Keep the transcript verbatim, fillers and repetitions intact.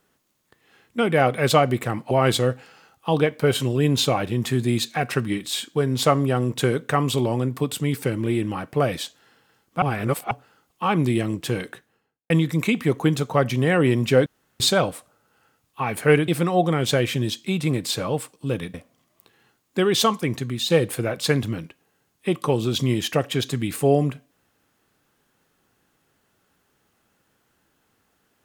No doubt, as I become wiser, I'll get personal insight into these attributes when some young Turk comes along and puts me firmly in my place. But I'm the young Turk, and you can keep your quintoquagenarian joke yourself. I've heard it, if an organisation is eating itself, let it. There is something to be said for that sentiment. It causes new structures to be formed,